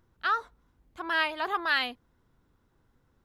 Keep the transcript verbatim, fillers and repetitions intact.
เอ้าทำไมแล้วทำไม